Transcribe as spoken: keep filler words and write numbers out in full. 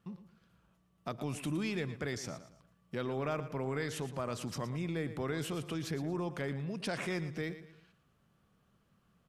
a construir empresa y a lograr progreso para su familia, y por eso estoy seguro que hay mucha gente